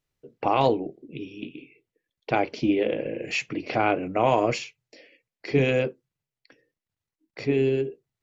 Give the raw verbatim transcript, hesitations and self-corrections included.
Paulo, e está aqui a explicar a nós, que, que